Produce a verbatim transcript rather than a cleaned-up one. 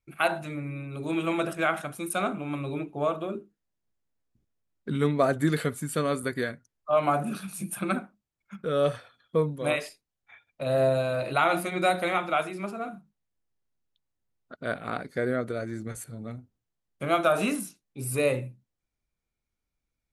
حد من النجوم اللي هم داخلين على خمسين سنة، اللي هم النجوم الكبار دول. اللي هم معديين ل خمسين سنة قصدك يعني؟ اه، معدي خمسين سنة. اه. هم اه. ماشي. آه اللي عمل الفيلم ده كريم عبد العزيز مثلا. آه، كريم عبد العزيز مثلا اه. كريم عبد العزيز ازاي؟